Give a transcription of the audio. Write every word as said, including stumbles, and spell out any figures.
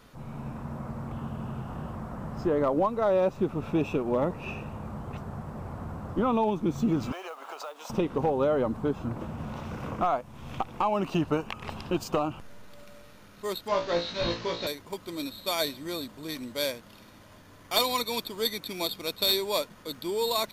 See, I got one guy asking for fish at work. You know, no one's gonna see this video because I just taped the whole area I'm fishing. Alright, I, I want to keep it. It's done. First spot I snelled, of course I hooked him in the side. He's really bleeding bad. I don't want to go into rigging too much, but I tell you what, a dual lock